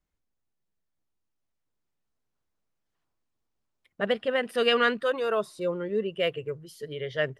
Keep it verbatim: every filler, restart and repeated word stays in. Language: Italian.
Ma perché penso che un Antonio Rossi o uno Yuri Keke che ho visto di recente